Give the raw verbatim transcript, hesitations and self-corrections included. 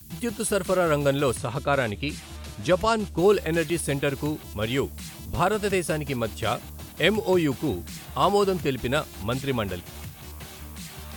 విద్యుత్ సరఫరా రంగంలో సహకారానికి జపాన్ కోల్ ఎనర్జీ సెంటర్కు మరియు భారతదేశానికి మధ్య ఎంఓయూకు ఆమోదం తెలిపిన మంత్రిమండలి